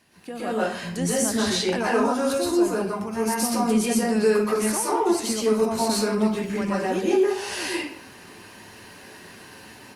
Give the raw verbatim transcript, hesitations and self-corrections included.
de ce marché. Alors, on retrouve donc pour l'instant des dizaines de commerçants, puisqu'il reprend seulement depuis le mois d'avril.